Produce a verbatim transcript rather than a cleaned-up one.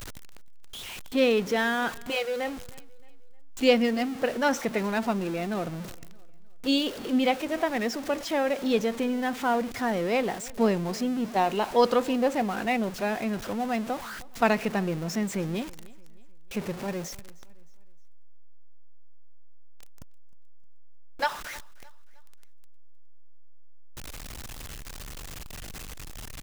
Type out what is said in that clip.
que ella tiene una, tiene una empresa, no, es que tengo una familia enorme. Y, y mira que ella también es súper chévere y ella tiene una fábrica de velas. Podemos invitarla otro fin de semana en otra, en otro momento para que también nos enseñe. ¿Qué te parece? No,